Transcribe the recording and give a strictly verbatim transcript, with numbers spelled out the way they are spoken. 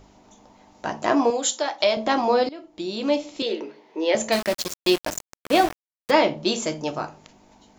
Потому что это мой любимый фильм. Несколько частей посмотрел, завис от него.